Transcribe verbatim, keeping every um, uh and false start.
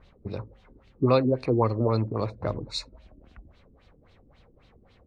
Mira, l'olla que guardó entre les cames.